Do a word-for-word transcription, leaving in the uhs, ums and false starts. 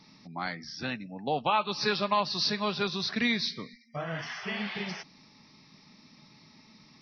com mais ânimo. Louvado seja nosso Senhor Jesus Cristo. Para sempre.